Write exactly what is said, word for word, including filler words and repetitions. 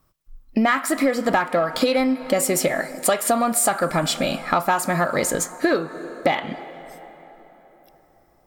Max appears at the back door. Caden, guess who's here? It's like someone sucker punched me. How fast my heart races. Who? Ben.